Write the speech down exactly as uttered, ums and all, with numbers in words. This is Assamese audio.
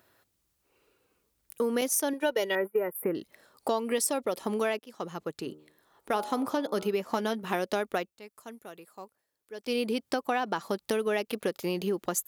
উমেশ চন্দ্ৰ বেনাৰ্জী আছিল কংগ্ৰেছৰ প্ৰথমগৰাকী সভাপতি। প্ৰথমখন অধিৱেশনত ভাৰতৰ প্ৰত্যেকখন প্ৰদেশক প্ৰতিনিধিত্ব কৰা বাসত্তৰ গৰাকী প্ৰতিনিধি উপস্থিত